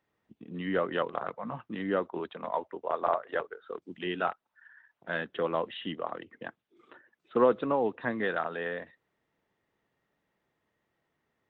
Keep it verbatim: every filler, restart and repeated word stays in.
New York ရောက်လာပေါ့နော် New York ကိုကျွန်တော်အောက်တိုဘာလရောက်တယ်ဆိုတော့လေးလအဲကျော်လောက်ရှိပါပြီခင်ဗျဆိုတော့ကျွန်တော်ကိုခန့်ခဲ့တာလဲ